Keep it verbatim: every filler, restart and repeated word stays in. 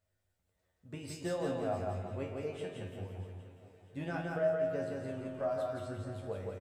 Be still in Yahweh, wait patiently for him. Do not fret because he newly prospers in his way.